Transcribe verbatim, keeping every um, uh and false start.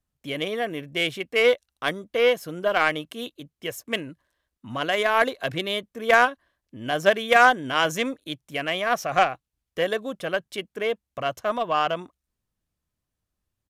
इत्यनेन निर्देशिते अन्टे सुन्दराणिकी इत्यस्मिन् मलयाळिअभिनेत्र्या नज़रिया नाज़िम् इत्यनया सह तेलुगुचलच्चित्रे प्रथमवारम्